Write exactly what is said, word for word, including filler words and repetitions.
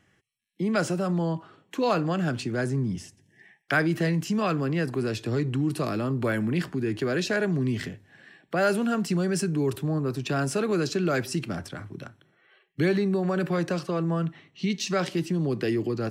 این وسط اما تو آلمان همچین وضعی نیست. قوی ترین تیم آلمانی از گذشته های دور تا الان بایر مونیخ بوده که برای شهر مونیخه. بعد از اون هم تیمایی مثل دورتموند و تو چند سال گذشته لایپزیگ مطرح بودن. برلین به عنوان پایتخت آلمان هیچ وقت یه تیم مدعی قدرت